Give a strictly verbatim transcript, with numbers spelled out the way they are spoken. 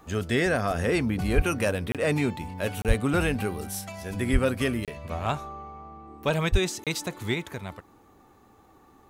जो दे रहा है इमीडिएट और guaranteed annuity at regular intervals जिंदगी भर के लिए। वाह, पर हमें तो इस एज तक वेट करना पड़ता।